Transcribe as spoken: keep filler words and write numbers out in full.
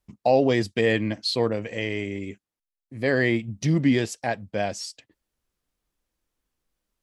always been sort of a very dubious at best